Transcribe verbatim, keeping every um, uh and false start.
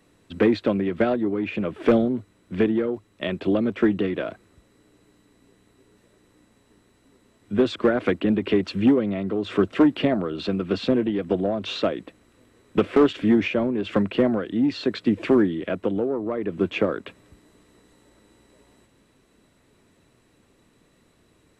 based on the evaluation of film, video, and telemetry data. This graphic indicates viewing angles for three cameras in the vicinity of the launch site. The first view shown is from camera E sixty-three at the lower right of the chart.